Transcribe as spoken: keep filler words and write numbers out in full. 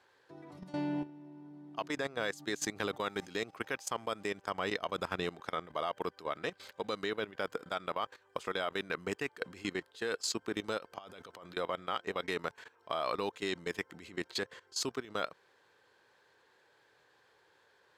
අපි දැන් S B S Sinhala ගුවන්විදුලියෙන් cricket සම්බන්ධයෙන් තමයි අවධානය යොමු කරන්න බලාපොරොත්තු වෙන්නේ. ඔබ මේ වන විටත් දන්නවා ඕස්ට්‍රේලියාවෙන් මෙතෙක් බිහි වෙච්ච සුපිරිම පාදක පන්දු යවන්නා, ඒ වගේම ලෝකයේ මෙතෙක් බිහි වෙච්ච සුපිරිම